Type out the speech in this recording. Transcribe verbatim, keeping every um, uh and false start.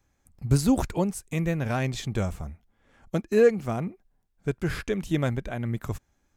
besucht uns in den rheinischen Dörfern. Und irgendwann wird bestimmt jemand mit einem Mikrofon